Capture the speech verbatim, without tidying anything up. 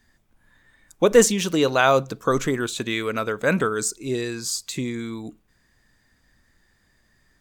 What this usually allowed the pro traders to do and other vendors is to